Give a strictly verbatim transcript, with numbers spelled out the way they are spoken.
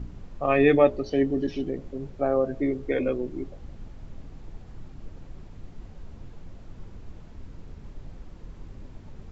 हाँ ये बात तो सही बोली तूने, एकदम प्रायोरिटी उनकी अलग होगी।